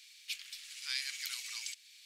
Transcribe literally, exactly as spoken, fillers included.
I am gonna open all